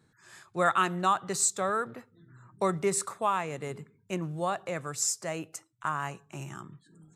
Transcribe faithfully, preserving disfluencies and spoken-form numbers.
where I'm not disturbed or disquieted in whatever state I am.